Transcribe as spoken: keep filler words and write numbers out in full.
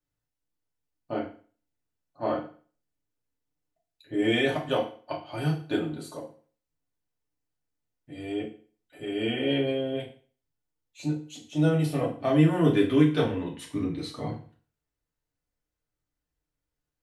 はい。はい。へえ、は、じゃあ、あ、流行ってるんですか？へえ、へえ。ちな、ち、ちなみにその編み物でどういったものを作るんですか？